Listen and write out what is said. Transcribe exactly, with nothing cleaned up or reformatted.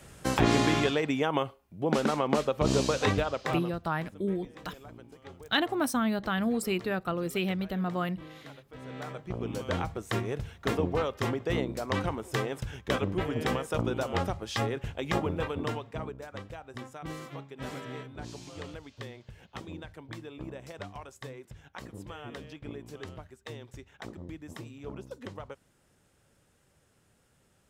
Jotain uutta. Aina kun mä saan jotain uusia työkaluja siihen, miten mä voin